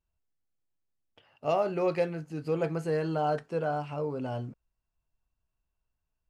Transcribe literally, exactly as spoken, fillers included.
اه اللي هو كانت تقول لك مثلا يلا عترة حول على